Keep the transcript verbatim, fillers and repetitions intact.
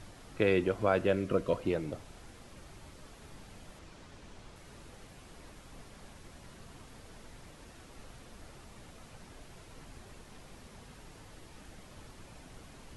que ellos vayan recogiendo.